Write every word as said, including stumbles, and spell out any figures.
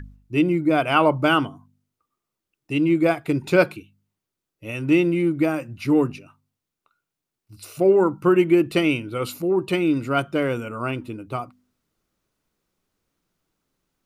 Then you got Alabama. Then you got Kentucky. And then you got Georgia. Four pretty good teams. Those four teams right there that are ranked in the top